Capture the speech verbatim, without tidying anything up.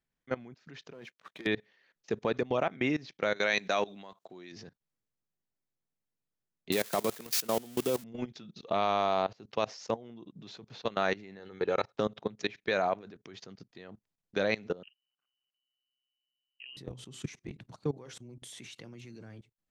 É muito frustrante, porque você pode demorar meses pra grindar alguma coisa. E acaba que no final não muda muito a situação do, do seu personagem, né? Não melhora tanto quanto você esperava depois de tanto tempo grindando. Eu sou suspeito porque eu gosto muito de sistemas de grind.